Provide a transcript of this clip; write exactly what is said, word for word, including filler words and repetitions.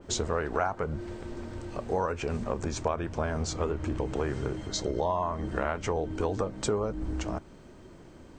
It's a very rapid origin of these body plans. Other people believe that there's a long, gradual build-up to it.